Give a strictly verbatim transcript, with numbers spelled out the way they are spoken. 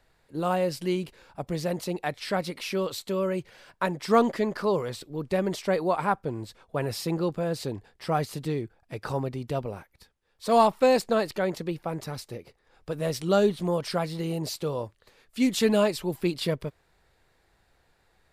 Liars League are presenting a tragic short story, and Drunken Chorus will demonstrate what happens when a single person tries to do a comedy double act. So our first night's going to be fantastic, but there's loads more tragedy in store. Future nights will feature